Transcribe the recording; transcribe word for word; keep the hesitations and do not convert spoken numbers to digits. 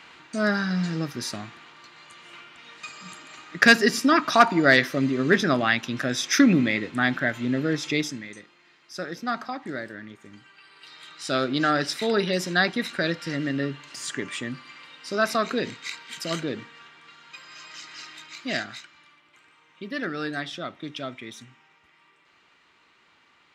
Uh, I love this song. Because it's not copyright from the original Lion King, because Trumu made it. Minecraft Universe, Jason made it. So it's not copyright or anything. So, you know, it's fully his, and I give credit to him in the description. So that's all good. It's all good. Yeah. He did a really nice job. Good job, Jason.